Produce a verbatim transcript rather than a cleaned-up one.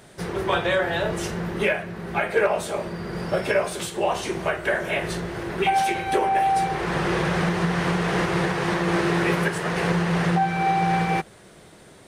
With my bare hands? Yeah, I could also. I could also squash you with my bare hands. We used to be doing that. Hey, fix my